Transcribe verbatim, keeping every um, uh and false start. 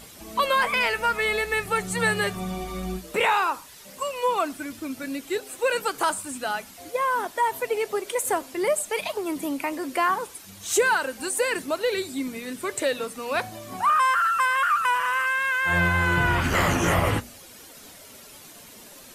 Og nå har hele familien min forsvunnet. Bra! God morgen, fru Pumpernickel. For en fantastisk dag. Ja, det er fordi vi bor i Klesopolis, hvor ingenting kan gå galt. Kjære, det ser ut som at lille Jimmy vil fortelle oss noe.